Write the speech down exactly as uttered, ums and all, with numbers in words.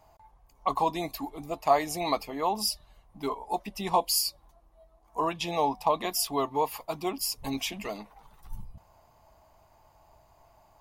According to advertising materials, the Uppity Hops' original targets were both adults and children.